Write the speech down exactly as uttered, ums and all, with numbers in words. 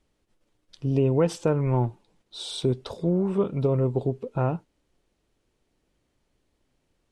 Les Ouest-allemands se trouvent dans le groupe A.